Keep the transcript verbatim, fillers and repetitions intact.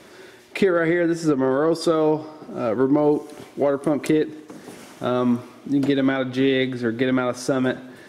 Kit right here, this is a Moroso uh, remote water pump kit. Um, you can get them out of Jigs or get them out of Summit.